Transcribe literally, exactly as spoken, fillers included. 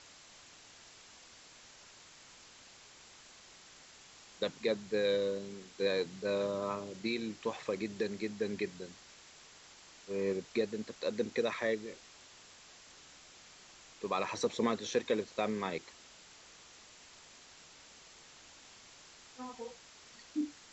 ده بجد، ده ده ديل تحفة جدا جدا جدا. بجد انت بتقدم كده حاجة تبقى على حسب سمعة الشركة اللي بتتعامل معاك.